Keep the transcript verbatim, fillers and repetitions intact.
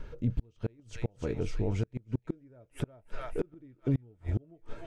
e pelas raízes com feiras. O objetivo do candidato será aderir a um novo rumo